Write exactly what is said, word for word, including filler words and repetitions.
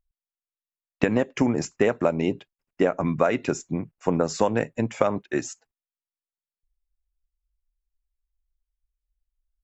Der Neptun ist der Planet, der am weitesten von der Sonne entfernt ist.